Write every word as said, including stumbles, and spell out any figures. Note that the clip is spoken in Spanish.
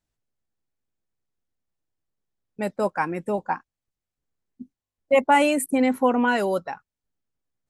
Me toca, me toca. ¿Qué país tiene forma de bota?